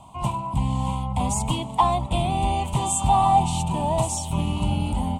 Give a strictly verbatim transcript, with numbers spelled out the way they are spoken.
Es gibt ein ewiges Reich des Friedens.